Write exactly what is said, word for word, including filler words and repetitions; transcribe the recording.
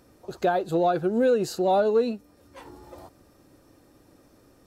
Those gates will open really slowly.